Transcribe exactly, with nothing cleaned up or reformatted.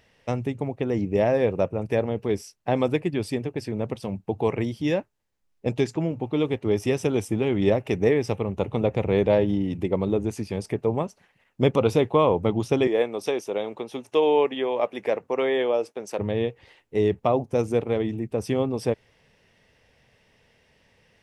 y como que la idea de verdad plantearme, pues, además de que yo siento que soy una persona un poco rígida, entonces como un poco lo que tú decías, el estilo de vida que debes afrontar con la carrera y digamos las decisiones que tomas, me parece adecuado. Me gusta la idea de, no sé, estar en un consultorio, aplicar pruebas, pensarme eh, pautas de rehabilitación, o sea,